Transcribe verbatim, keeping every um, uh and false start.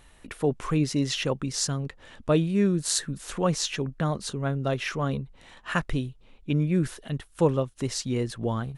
Grateful praises shall be sung by youths who thrice shall dance around thy shrine, happy in youth and full of this year's wine.